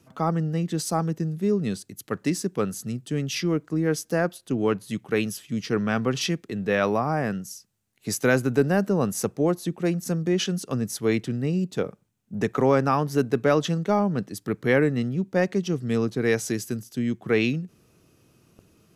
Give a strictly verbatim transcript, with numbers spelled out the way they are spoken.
upcoming NATO summit in Vilnius, its participants need to ensure clear steps towards Ukraine's future membership in the alliance. He stressed that the Netherlands supports Ukraine's ambitions on its way to NATO. De Croo announced that the Belgian government is preparing a new package of military assistance to Ukraine,